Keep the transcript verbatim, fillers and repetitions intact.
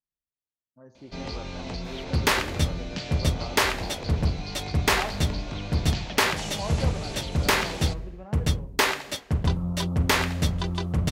भाई सीखना पड़ता है मुझे भी, कभी कभी घर वाले करते हैं पर बात नहीं करते। आप तुम और क्या बना लेते हो, पराठा वगैरह और कुछ बना लेते हो?